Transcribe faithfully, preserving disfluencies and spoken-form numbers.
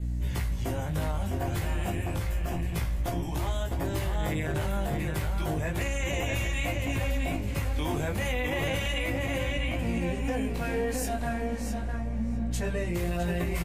या ना करे, तू हाँ करे या ना करे, तू है मेरी, तू है मेरी, दिल पर सनम चले आए।